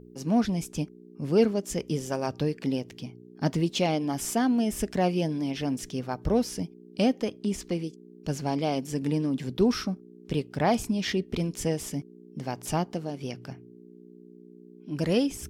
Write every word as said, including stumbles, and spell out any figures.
возможности вырваться из золотой клетки. Отвечая на самые сокровенные женские вопросы, эта исповедь позволяет заглянуть в душу прекраснейшей принцессы двадцатого века. Грейс